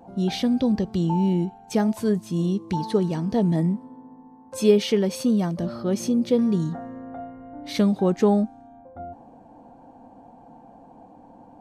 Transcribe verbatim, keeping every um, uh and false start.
以生动的比喻将自己比作羊的门，揭示了信仰的核心真理。生活中，